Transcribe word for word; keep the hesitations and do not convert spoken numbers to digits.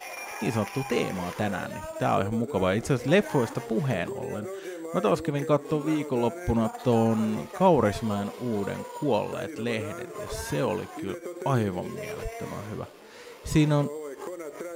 niin sanottua teemaa tänään, niin tää on ihan mukavaa. Itse asiassa leffoista puheen ollen. Mä taas kävin kattoo viikonloppuna ton Kaurismäen uuden Kuolleet lehdet, ja se oli kyllä aivan mielettömän hyvä. Siinä on